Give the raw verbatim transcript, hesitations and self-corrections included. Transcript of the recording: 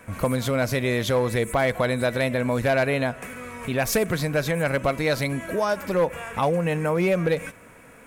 Comenzó una serie de shows de Páez cuarenta treinta en el Movistar Arena y las seis presentaciones repartidas en cuatro aún en noviembre.